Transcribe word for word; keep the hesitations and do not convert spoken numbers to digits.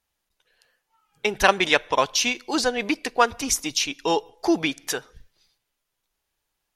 Entrambi gli approcci usano i bit quantistici o qubit.